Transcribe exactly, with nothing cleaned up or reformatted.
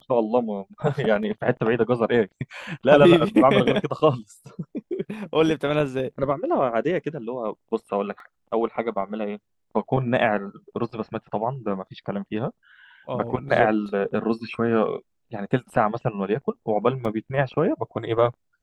شاء الله ما يعني في حته بعيده جزر ايه. لا لا لا، حبيبي. بعمل غير كده خالص. قول لي بتعملها ازاي. انا بعملها عاديه كده، اللي هو بص اقول لك حاجة. اول حاجه بعملها ايه؟ بكون ناقع الرز بسمتي، طبعا ده ما فيش كلام فيها. اه بكون ناقع بالظبط. ال- الرز شويه، يعني تلت ساعه مثلا وليكن، وعقبال ما بيتنقع شويه بكون ايه بقى،